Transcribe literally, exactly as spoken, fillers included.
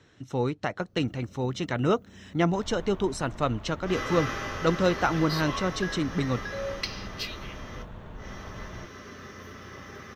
phối tại các tỉnh, thành phố trên cả nước nhằm hỗ trợ tiêu thụ sản phẩm cho các địa phương, đồng thời tạo nguồn hàng cho chương trình bình ổn